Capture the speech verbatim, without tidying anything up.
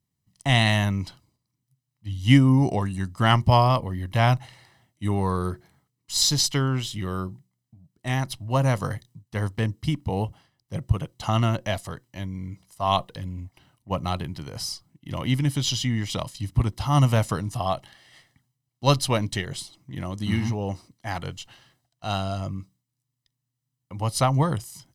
and you or your grandpa or your dad, your sisters, your aunts, whatever, there have been people that put a ton of effort and thought and whatnot into this. You know, even if it's just you yourself, you've put a ton of effort and thought, blood, sweat, and tears, you know, the mm-hmm. usual adage. Um, what's that worth?